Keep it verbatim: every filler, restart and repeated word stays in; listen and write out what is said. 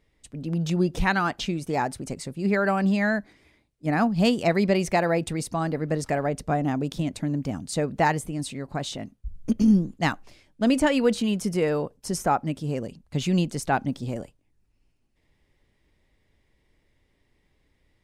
We, we, we cannot choose the ads we take. So if you hear it on here, you know, hey, everybody's got a right to respond. Everybody's got a right to buy an ad. We can't turn them down. So that is the answer to your question. Now, let me tell you what you need to do to stop Nikki Haley, because you need to stop Nikki Haley.